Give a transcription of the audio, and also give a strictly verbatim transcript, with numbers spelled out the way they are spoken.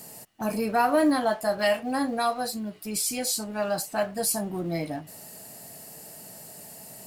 Arribaven a la taverna noves notícies sobre l'estat de Sangonera.